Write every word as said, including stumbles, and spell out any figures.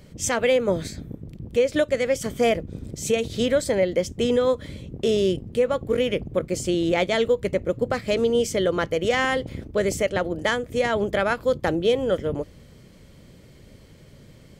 sabremos qué es lo que debes hacer, si hay giros en el destino y qué va a ocurrir, porque si hay algo que te preocupa, Géminis, en lo material, puede ser la abundancia, un trabajo, también nos lo